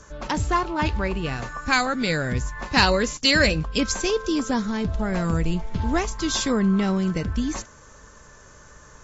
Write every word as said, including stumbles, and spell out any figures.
a satellite radio, power mirrors, power steering. If safety is a high priority, rest assured knowing that these